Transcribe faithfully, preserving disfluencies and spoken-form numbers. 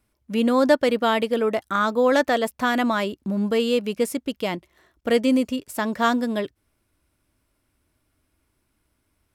വിനോദപരിപാടികളുടെ ആഗോളതലസ്ഥാനമായി മുംബൈയെ വികസിപ്പിക്കാൻ പ്രതിനിധി സംഘാംഗങ്ങൾ